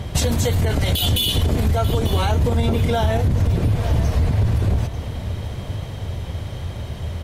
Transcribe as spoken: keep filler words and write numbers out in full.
Check करने का, इनका कोई वायर तो नहीं निकला है।